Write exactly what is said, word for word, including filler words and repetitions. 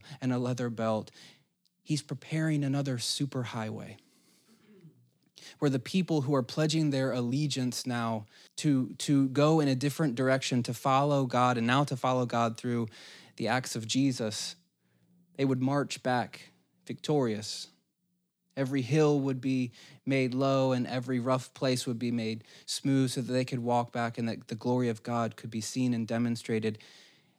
and a leather belt. He's preparing another superhighway where the people who are pledging their allegiance now to, to go in a different direction, to follow God, and now to follow God through the acts of Jesus, they would march back victorious. Every hill would be made low and every rough place would be made smooth so that they could walk back and that the glory of God could be seen and demonstrated.